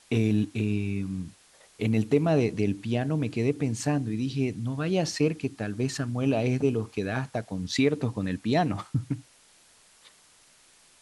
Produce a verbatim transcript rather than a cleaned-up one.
el, eh, en el tema de- del piano me quedé pensando y dije, no vaya a ser que tal vez Samuela es de los que da hasta conciertos con el piano.